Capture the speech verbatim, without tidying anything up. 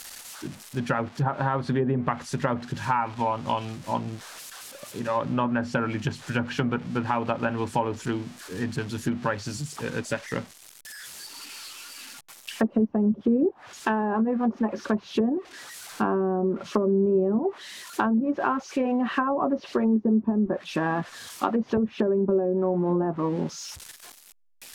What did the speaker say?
the drought, how severe the impacts the drought could have on on on you know, not necessarily just production, but but how that then will follow through in terms of food prices, et cetera. Okay, thank you. Uh, I'll move on to the next question um, from Neil. Um, he's asking, how are the springs in Pembrokeshire? Are they still showing below normal levels?